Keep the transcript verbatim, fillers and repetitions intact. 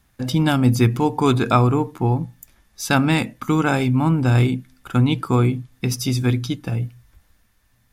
Latina mezepoko de Eŭropo, same pluraj mondaj kronikoj estis verkitaj.